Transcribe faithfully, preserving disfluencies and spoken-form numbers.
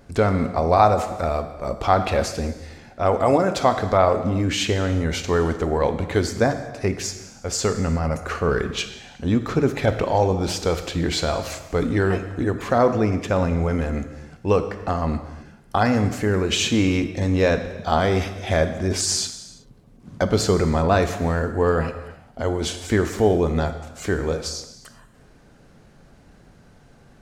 done a lot of uh, uh, podcasting. Uh, I want to talk about you sharing your story with the world, because that takes a certain amount of courage. You could have kept all of this stuff to yourself, but you're you're proudly telling women, look, um, I am fearless she, and yet I had this episode in my life where where I was fearful and not fearless.